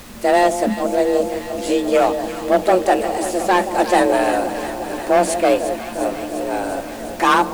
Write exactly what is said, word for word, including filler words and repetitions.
Teraz podle ní řídilo. Potom ten Sesák a ten polský káp